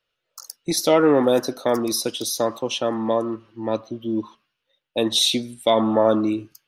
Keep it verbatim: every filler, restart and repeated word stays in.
He starred in romantic comedies such as "Santosham Manmadhudu" and "Shivamani".